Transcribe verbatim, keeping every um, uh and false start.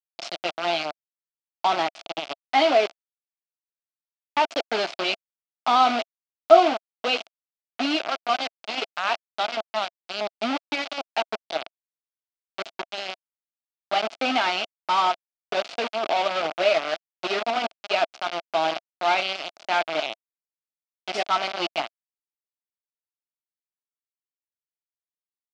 on that scene. Anyways, that's it for this week. Um, oh, wait, we are going to be at Sunrun, a New Year's episode, which will be Wednesday night. Um, just so you all are aware, we are going to be at Sunrun Friday and Saturday this coming weekend.